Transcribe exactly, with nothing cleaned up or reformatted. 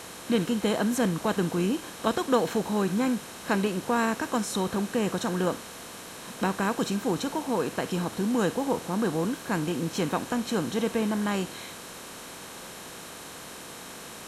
Nền kinh tế ấm dần qua từng quý, có tốc độ phục hồi nhanh, khẳng định qua các con số thống kê có trọng lượng. Báo cáo của Chính phủ trước Quốc hội tại kỳ họp thứ mười Quốc hội khóa mười bốn khẳng định triển vọng tăng trưởng giê đê pê năm nay